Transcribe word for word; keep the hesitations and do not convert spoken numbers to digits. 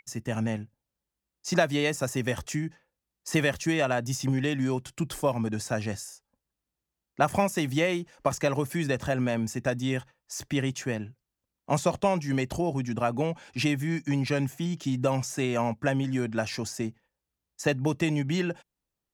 éternelle. Si la vieillesse a ses vertus, s'évertuer à la dissimuler lui ôte toute forme de sagesse. La France est vieille parce qu'elle refuse d'être elle-même, c'est-à-dire spirituelle. En sortant du métro rue du Dragon, j'ai vu une jeune fille qui dansait en plein milieu de la chaussée. Cette beauté nubile